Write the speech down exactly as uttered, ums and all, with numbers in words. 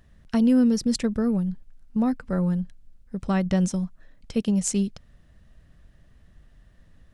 "I knew him as Mister Berwin, Mark Berwin," replied Denzil, taking a seat.